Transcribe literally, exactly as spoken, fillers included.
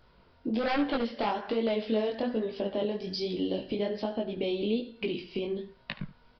Durante l'estate lei flirta con il fratello di Jill, fidanzata di Bailey, Griffin.